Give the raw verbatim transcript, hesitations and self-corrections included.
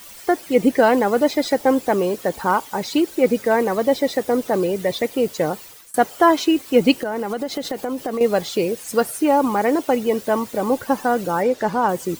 सप्तत्यधिकनवदशशतं तमे तथा अशीत्यधिकनवदशशतं तमे दशके च सप्ताशीत्यधिकनवदशशतं तमे वर्षे स्वस्य मरणपर्यन्तं प्रमुखः गायकः आसीत्।